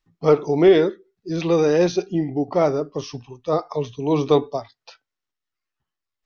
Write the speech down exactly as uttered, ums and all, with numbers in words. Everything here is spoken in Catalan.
Per Homer és la deessa invocada per suportar els dolors del part.